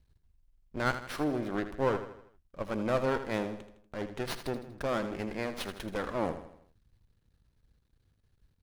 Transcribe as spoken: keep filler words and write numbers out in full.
not truly the report of another and a distant gun in answer to their own.